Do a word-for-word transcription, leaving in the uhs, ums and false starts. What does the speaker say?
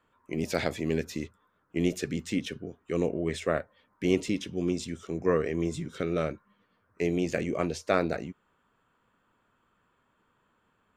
You need to have humility. You need to be teachable. You're not always right. Being teachable means you can grow. It means you can learn. It means that you understand that you